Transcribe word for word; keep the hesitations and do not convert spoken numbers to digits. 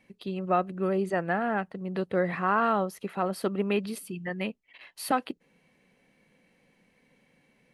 que envolve Grey's Anatomy, doutor House, que fala sobre medicina, né? Só que